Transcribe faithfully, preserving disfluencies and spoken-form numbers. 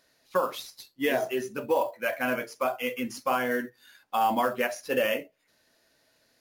first yeah. is, is the book that kind of expi- inspired um, our guest today.